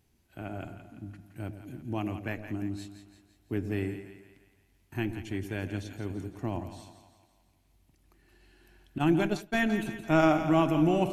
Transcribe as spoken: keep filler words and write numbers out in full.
uh, uh, one of Beckmann's with the handkerchief there just over the cross. Now I'm going to spend uh, rather more